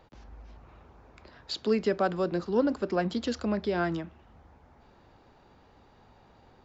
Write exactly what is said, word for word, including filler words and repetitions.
всплытие подводных лодок в Атлантическом океане.